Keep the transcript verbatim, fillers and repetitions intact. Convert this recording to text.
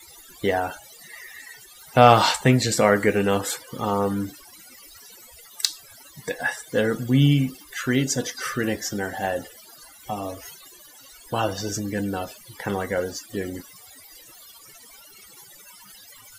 yeah, uh, things just are good enough. Um, there, we create such critics in our head of, wow, this isn't good enough. Kind of like I was doing